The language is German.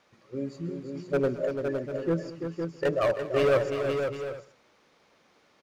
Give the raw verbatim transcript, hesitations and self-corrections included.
Grüßen können einen Kiss, wenn auch eher.